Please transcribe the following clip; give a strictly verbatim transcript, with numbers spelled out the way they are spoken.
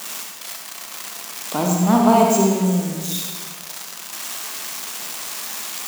познавательный.